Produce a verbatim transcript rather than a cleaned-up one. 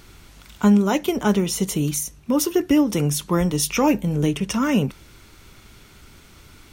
Unlike in other cities, most of the buildings weren't destroyed in later times.